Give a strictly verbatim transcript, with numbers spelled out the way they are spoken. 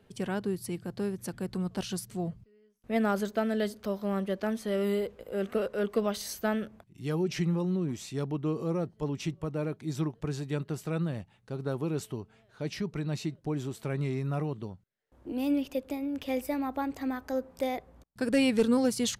радуются и готовятся к этому торжеству. Я очень волнуюсь. Я буду рад получить подарок из рук президента страны. Когда вырасту, хочу приносить пользу стране и народу. Когда я вернулась из школы,